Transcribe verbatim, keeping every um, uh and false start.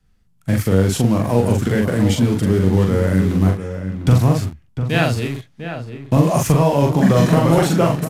Even zonder al overdreven emotioneel te willen worden. En, maar dat was het. Ja, zeker. Ja, zeker. Maar vooral ook omdat... Ja, mooiste dag.